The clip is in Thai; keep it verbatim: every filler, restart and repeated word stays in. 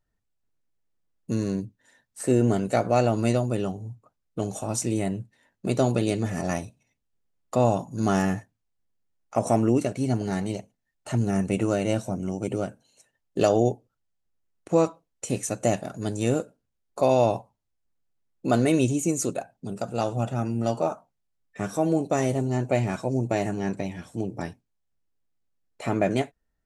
อืมคือเหมือนกับว่าเราไม่ต้องไปลงลงคอร์สเรียนไม่ต้องไปเรียนมหาลัยก็มาเอาความรู้จากที่ทำงานนี่แหละทำงานไปด้วยได้ความรู้ไปด้วยแล้วพวกเทคสแต็กอ่ะมันเยอะก็มันไม่มีที่สิ้นสุดอ่ะเหมือนกับเราพอทำเราก็หาข้อมูลไปทำงานไปหาข้อมูลไปทำงานไปหาข้อมูลไปทำแบบเนี้ย